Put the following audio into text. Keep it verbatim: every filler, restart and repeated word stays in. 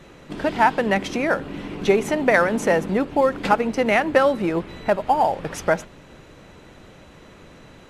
Could happen next year. Jason Barron says Newport, Covington, and Bellevue have all expressed